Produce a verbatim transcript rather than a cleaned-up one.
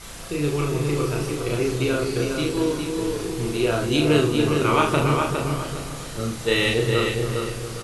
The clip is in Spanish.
Estoy de acuerdo contigo, así que hay un día festivo, un día libre, un día que trabaja, trabaja, trabaja. Entonces,